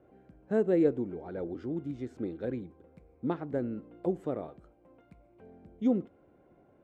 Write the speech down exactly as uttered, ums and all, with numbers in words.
هذا يدل على وجود جسم غريب، معدن أو فراغ. يمكن